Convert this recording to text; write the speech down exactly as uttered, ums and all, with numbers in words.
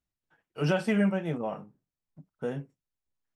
Eu já estive em Benidorm, ok?